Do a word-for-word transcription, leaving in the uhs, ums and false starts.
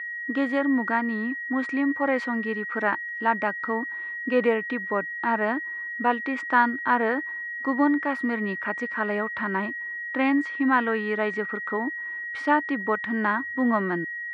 गेजेर मुगानि मुस्लिम फरायसंगिरिफोरा लाद्दाखखौ गेदेर तिब्बत आरो बाल्टिस्तान आरो गुबुन काश्मीरनि खाथिखालायाव थानाय ट्रेन्स हिमालयी रायजोफोरखौ फिसा तिब्बत होनना बुङोमोन।